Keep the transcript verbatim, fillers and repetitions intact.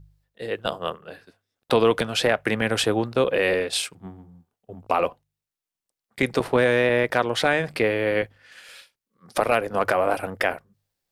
Eh, no, no, todo lo que no sea primero o segundo es un, un palo. Quinto fue Carlos Sainz, que Ferrari no acaba de arrancar.